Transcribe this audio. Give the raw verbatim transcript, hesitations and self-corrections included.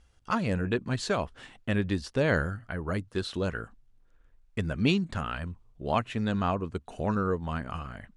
I entered it myself, and it is there I write this letter. In the meantime, watching them out of the corner of my eye,